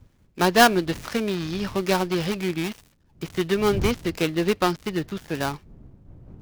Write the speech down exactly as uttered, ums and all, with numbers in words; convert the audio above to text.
Madame de Frémilly regardait Régulus et se demandait ce qu'elle devait penser de tout cela.